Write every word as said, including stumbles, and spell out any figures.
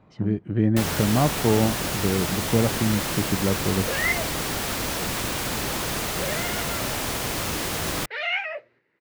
והיא נרקמה פה בכל החינוך שקיבלה כל הזמן.